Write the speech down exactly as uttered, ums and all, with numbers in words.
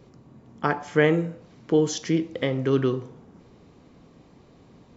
Art Friend Pho Street and Dodo